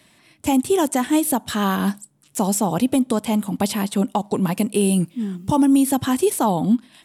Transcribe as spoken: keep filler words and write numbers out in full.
แทนที่เราจะให้สภาสสที่เป็นตัวแทนของประชาชนออกกฎหมายกันเองพอมันมีสภาที่สอง